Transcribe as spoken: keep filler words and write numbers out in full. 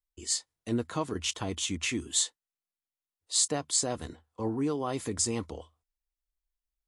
and the coverage types you choose. Step seven. A real-life example.